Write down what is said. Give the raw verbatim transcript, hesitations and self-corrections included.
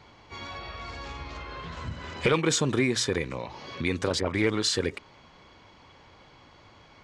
El hombre sonríe sereno, mientras Gabriel se le...